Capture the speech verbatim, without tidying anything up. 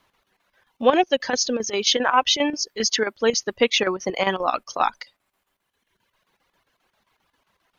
One of the customization options is to replace the picture with an analog clock.